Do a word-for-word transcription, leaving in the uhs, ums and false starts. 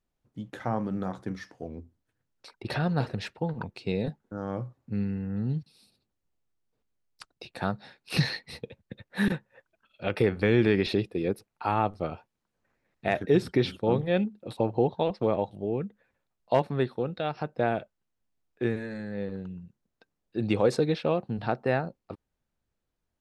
Die kamen nach dem Sprung. Die kamen nach dem Sprung, okay. Ja. Mhm. Die kam. Okay, wilde Geschichte jetzt. Aber er Okay, bin ist ich bin gespannt. gesprungen vom Hochhaus, wo er auch wohnt. Auf dem Weg runter hat er in, in die Häuser geschaut und hat er